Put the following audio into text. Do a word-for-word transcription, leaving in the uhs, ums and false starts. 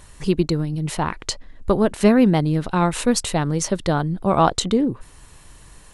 he be doing, in fact, but what very many of our first families have done or ought to do.